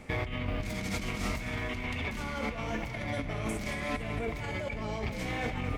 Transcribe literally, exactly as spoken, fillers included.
I'll run in the mouse and over by the wall where